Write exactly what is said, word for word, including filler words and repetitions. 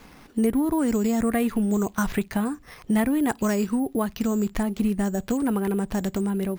Nĩruo rũĩ rũrĩa rũraihu mũno Afrika na rwĩna ũraihu wa kilomita ngiri ithathatũ na magana matandatũ ma mĩrongo